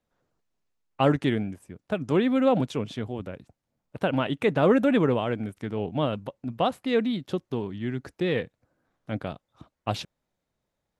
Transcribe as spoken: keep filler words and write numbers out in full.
歩けるんですよ。ただドリブルはもちろんし放題。ただまあ一回ダブルドリブルはあるんですけど、まあバ、バスケよりちょっと緩くて、なんか足